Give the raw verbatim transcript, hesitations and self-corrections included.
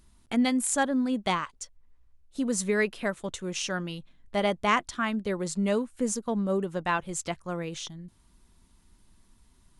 And then suddenly that. He was very careful to assure me that at that time there was no physical motive about his declaration.